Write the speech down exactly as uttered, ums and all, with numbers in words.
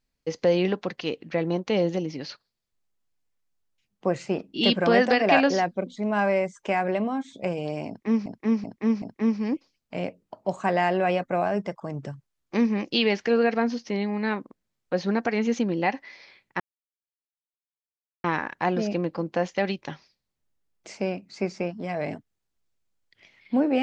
es pedirlo porque realmente es delicioso. Pues sí, te Y puedes prometo ver que que la, los... la próxima vez que hablemos, eh, Ujú, ujú, ujú, ujú, eh, ojalá lo haya probado y te cuento. ujú, y ves que los garbanzos tienen una, pues una apariencia similar a, a los que Sí, me contaste ahorita. sí, sí, sí, ya veo. Muy bien.